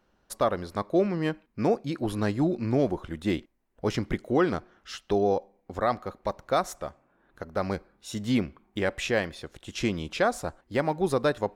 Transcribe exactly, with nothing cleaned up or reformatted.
старыми знакомыми, но и узнаю новых людей. Очень прикольно, что в рамках подкаста, когда мы сидим и общаемся в течение часа, я могу задать вопрос